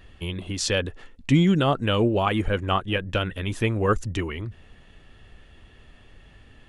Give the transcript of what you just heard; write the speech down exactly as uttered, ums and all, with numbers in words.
He said, "Do you not know why you have not yet done anything worth doing?"